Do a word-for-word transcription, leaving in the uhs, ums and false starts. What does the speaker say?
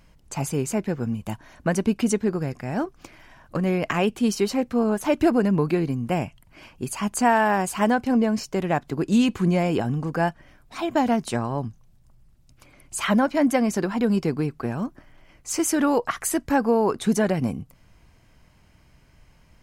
자세히 살펴봅니다. 먼저 빅퀴즈 풀고 갈까요? 오늘 아이티 이슈 살펴, 살펴보는 목요일인데 이 사 차 산업혁명 시대를 앞두고 이 분야의 연구가 활발하죠. 산업 현장에서도 활용이 되고 있고요. 스스로 학습하고 조절하는